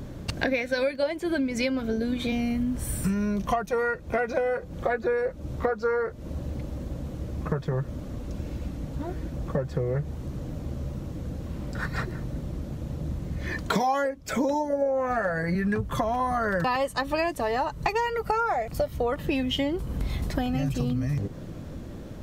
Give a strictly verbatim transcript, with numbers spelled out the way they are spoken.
Okay, so we're going to the Museum of Illusions. Mm, Carter, Carter, Carter, Carter, Carter, huh? Carter, Carter, your new car. Guys, I forgot to tell y'all, I got a new car. It's a Ford Fusion twenty nineteen. Yeah,